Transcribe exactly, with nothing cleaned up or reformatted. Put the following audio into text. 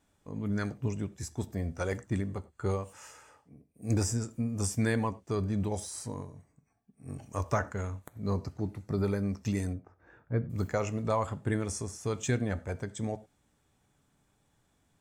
дори нямат нужди от изкуствен интелект или пък да си, да си наемат DDoS атака, да атакуват определен клиент. Е, да кажем, даваха пример с черния петък, че могат